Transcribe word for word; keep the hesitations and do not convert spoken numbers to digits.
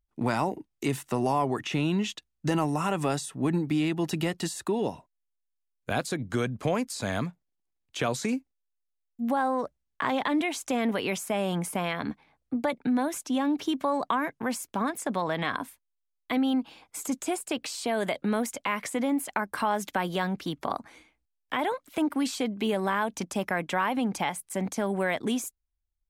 Well, if the law were changed, then a lot of us wouldn't be able to get to school. That's a good point, Sam. Chelsea? Well, I understand what you're saying, Sam, but most young people aren't responsible enough. I mean, statistics show that most accidents are caused by young people. I don't think we should be allowed to take our driving tests until we're at least